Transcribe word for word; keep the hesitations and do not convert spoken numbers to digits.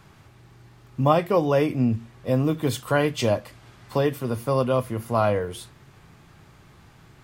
Michael Leighton and Lukas Krajicek played for the Philadelphia Flyers.